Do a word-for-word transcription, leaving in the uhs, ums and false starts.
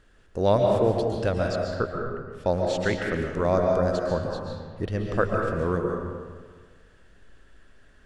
The long folds of the damask curtain, falling straight from the broad brass cornice, hid him partly from the room.